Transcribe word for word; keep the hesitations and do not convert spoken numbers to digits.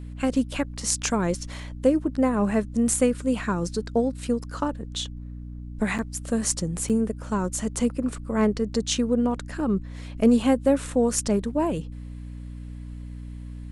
Had he kept his tryst, they would now have been safely housed at Oldfield Cottage. Perhaps Thurston, seeing the clouds, had taken for granted that she would not come, and he had therefore stayed away.